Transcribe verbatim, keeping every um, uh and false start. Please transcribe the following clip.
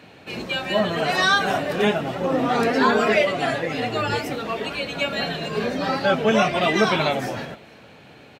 போயிடலாம், உள்ள போயிடலாம்.